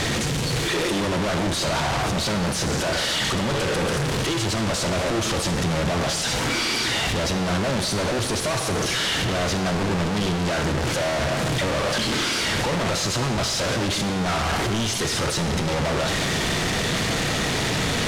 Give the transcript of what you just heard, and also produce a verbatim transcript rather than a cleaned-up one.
ei ole peaaegu üldse raha, no selles mõttes, et kui te mõtlete, et teise sambasse läheb kuus protsenti meie palgast ja sinna on läinud seda kuusteist aastat ja sinna on kogunud neli miljardit eurot. Kolmandasse sambasse võiks minna viisteist protsenti meie palgast.